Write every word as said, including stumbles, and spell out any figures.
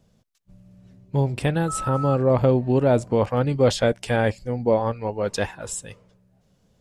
ممکن است همان راه عبور از بحرانی باشد که اکنون با آن مواجه هستیم.